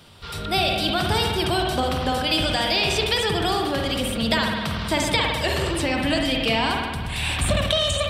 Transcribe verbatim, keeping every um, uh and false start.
네, 이번 타이틀곡 너, 너구리구다를 십 배속으로 보여드리겠습니다. 자, 시작! 제가 불러드릴게요. 새롭게 시작!